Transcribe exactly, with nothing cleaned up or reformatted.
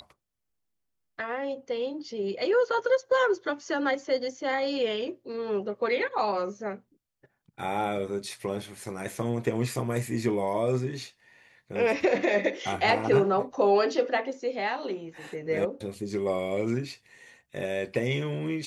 Ah, entendi. E os outros planos profissionais que você disse aí, hein? Hum, tô curiosa. Ah, os outros planos profissionais são, tem uns que são mais sigilosos. É aquilo, Aham, não conte para que se realize, é, entendeu? são sigilosos. É, tem uns